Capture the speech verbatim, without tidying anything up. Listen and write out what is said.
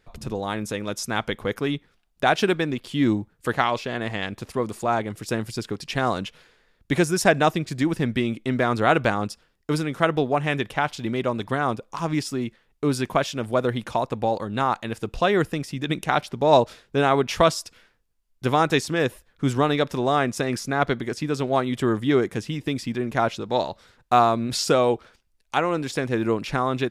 to the line and saying, let's snap it quickly. That should have been the cue for Kyle Shanahan to throw the flag and for San Francisco to challenge, because this had nothing to do with him being inbounds or out of bounds. It was an incredible one-handed catch that he made on the ground. Obviously, it was a question of whether he caught the ball or not. And if the player thinks he didn't catch the ball, then I would trust Devontae Smith, who's running up to the line saying snap it because he doesn't want you to review it because he thinks he didn't catch the ball. Um, so I don't understand how they don't challenge it.